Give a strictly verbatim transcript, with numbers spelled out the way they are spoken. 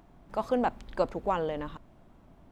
ก็ขึ้นแบบเกือบทุกวันเลยนะคะ